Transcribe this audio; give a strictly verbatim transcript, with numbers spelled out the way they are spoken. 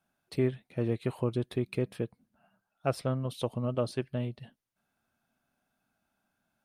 تیر کجکی خورده توی کتفت. اصلا استخونات آسیب ندیده.